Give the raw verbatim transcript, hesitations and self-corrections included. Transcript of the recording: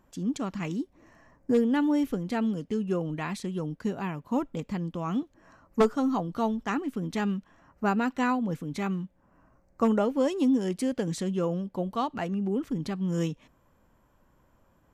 chín cho thấy gần năm mươi phần trăm người tiêu dùng đã sử dụng quy rờ code để thanh toán, vượt hơn Hồng Kông tám mươi phần trăm và Macau mười phần trăm. Còn đối với những người chưa từng sử dụng cũng có bảy mươi bốn phần trăm người